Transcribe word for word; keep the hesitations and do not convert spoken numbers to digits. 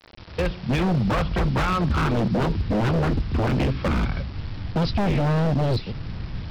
This new Buster Brown comic book, number twenty-five. Buster Brown Music.